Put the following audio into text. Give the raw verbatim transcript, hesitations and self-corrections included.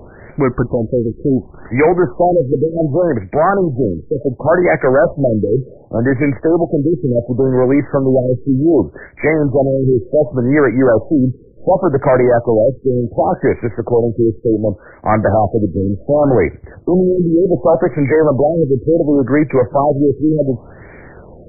would pretend to recruit the oldest son of the band James, Bronny James, suffered cardiac arrest Monday and is in stable condition after being released from the I C U. James, entering his freshman year at U S C, suffered the cardiac arrest during practice, this according to his statement on behalf of the James family. Umi N B A, the Celtics and Jaylen Brown have reportedly agreed to a five-year, three hundred